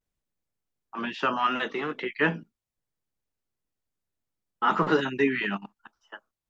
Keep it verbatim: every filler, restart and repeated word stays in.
हमेशा मान लेती हूँ, ठीक है। आंखों से अंधी भी हूँ, अच्छा।